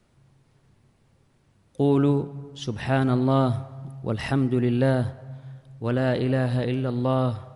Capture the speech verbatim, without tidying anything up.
قولوا سبحان الله والحمد لله ولا إله إلا الله